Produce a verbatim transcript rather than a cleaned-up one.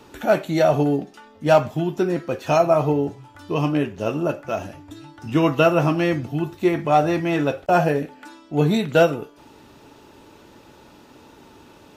का किया हो या भूत ने पछाड़ा हो तो हमें डर लगता है। जो डर हमें भूत के बारे में लगता है वही डर